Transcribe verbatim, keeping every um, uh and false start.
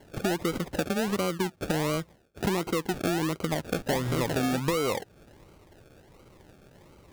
Jeśli coś chce to zrobić, to, to macie jakieś inne motywacje. Tak, żeby nie było.